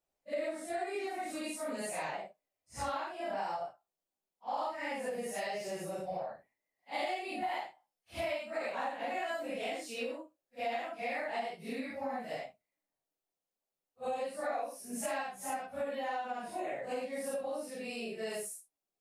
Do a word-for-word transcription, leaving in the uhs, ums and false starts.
There were so many different tweets from this guy talking about all kinds of his fetishes with porn. And then you bet, okay, great, I, I got nothing against you. Okay, I don't care. I do your porn thing. But it's gross, and stop, stop putting it out on Twitter. Like, you're supposed to be this